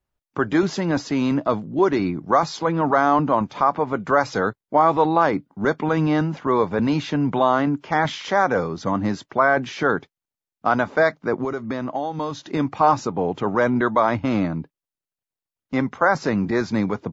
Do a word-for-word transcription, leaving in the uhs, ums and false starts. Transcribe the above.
producing a scene of Woody rustling around on top of a dresser while the light rippling in through a Venetian blind cast shadows on his plaid shirt, an effect that would have been almost impossible to render by hand. Impressing Disney with the